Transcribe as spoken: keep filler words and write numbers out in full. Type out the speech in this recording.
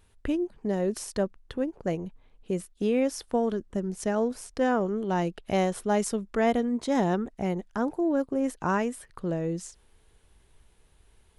Pink Nose stopped twinkling. His ears folded themselves down like a slice of bread and jam, and Uncle Wiggily's eyes closed.